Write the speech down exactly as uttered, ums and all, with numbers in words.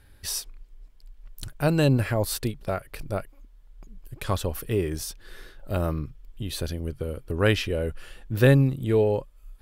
And then how steep that that cutoff is, um, you setting with the, the ratio, then your